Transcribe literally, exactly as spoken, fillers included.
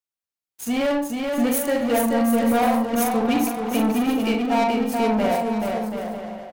Siehe, siehe, Liste der Monuments historiques in Ville et Films.